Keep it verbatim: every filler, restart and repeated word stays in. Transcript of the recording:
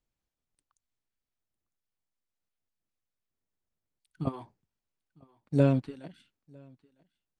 اه. لا ما تقلقش.